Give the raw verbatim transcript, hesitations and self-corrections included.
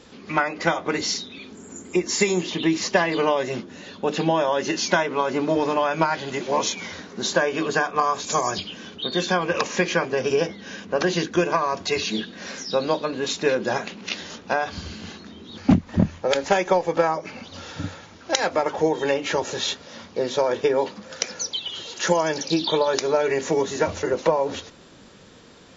mank up, but it's it seems to be stabilising. Well, to my eyes, it's stabilising more than I imagined it was, the stage it was at last time. We'll just have a little fish under here. Now this is good hard tissue, so I'm not going to disturb that. Uh, I'm going to take off about eh, about a quarter of an inch off this inside heel. Try and equalise the loading forces up through the bulbs.